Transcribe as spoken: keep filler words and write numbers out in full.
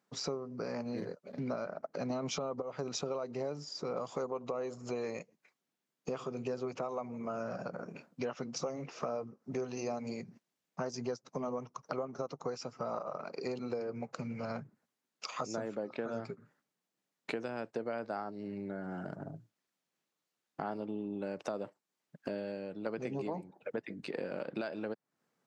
بسبب يعني إن يعني أنا مش أنا الوحيد اللي شغال على الجهاز، أخويا برضه عايز ياخد الجهاز ويتعلم جرافيك ديزاين، فبيقول لي يعني عايز الجهاز تكون الألوان الألوان بتاعته كويسة، فإيه اللي ممكن تحسن لا يبقى كده كده هتبعد عن عن البتاع ده، لعبة الجيمنج، لعبة الج... لا اللعبة